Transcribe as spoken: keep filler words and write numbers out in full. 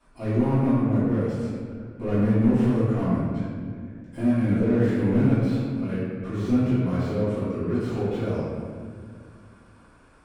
I go on under my breath, but I made no further comment, and in a very few minutes I presented myself at the Ritz Hotel.